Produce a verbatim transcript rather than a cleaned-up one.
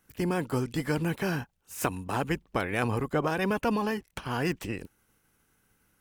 तिमा गल्ती गर्नका सम्भावित परिणामहरूका बारेमा त मलाई थाहै थिएन।